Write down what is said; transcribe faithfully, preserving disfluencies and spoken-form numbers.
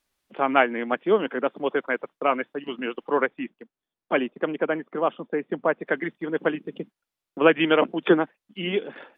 национальными мотивами, когда смотрит на этот странный союз между пророссийским политиком, никогда не скрывавшим своей симпатии к агрессивной политике Владимира Путина, и